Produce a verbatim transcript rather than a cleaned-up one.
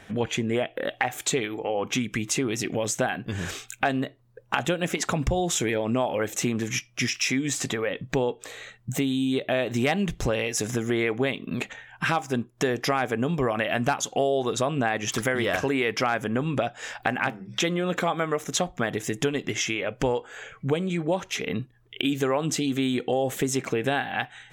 watching the F two or G P two as it was then. Mm-hmm. And I don't know if it's compulsory or not, or if teams have just choose to do it, but the uh, the end plates of the rear wing have the, the driver number on it, and that's all that's on there, just a very yeah. clear driver number. And I genuinely can't remember off the top of my head if they've done it this year, but when you're watching, either on T V or physically there,